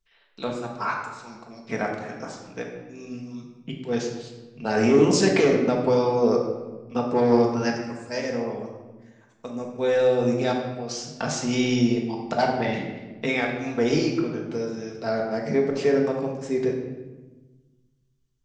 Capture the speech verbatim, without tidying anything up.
Los zapatos son como que la presentación de... mm, y pues nadie dice que no puedo, no puedo tener chofer o, o no puedo, digamos, así montarme en algún vehículo. Entonces, la verdad que yo prefiero no conducir.